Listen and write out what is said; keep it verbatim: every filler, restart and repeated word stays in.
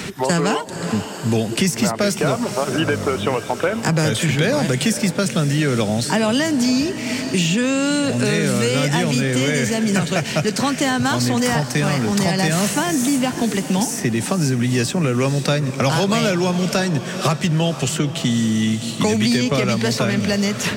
Bonjour. Ça va ? Bon, qu'est-ce qui se passe là ? Ravi d'être sur votre antenne. Ah bah, bah super. Ouais. Bah, qu'est-ce qui se passe lundi, euh, Laurence ? Alors lundi, je euh, euh, vais lundi, inviter est, ouais. des amis. Non, le trente et un mars, on est, on est, trente et un, à, ouais, on est à la fin de l'hiver complètement. C'est les fins des obligations de la loi montagne. Alors ah, Romain, ouais. la loi montagne, rapidement pour ceux qui qui n'habitaient pas à la montagne. Qui habitent pas sur la même planète.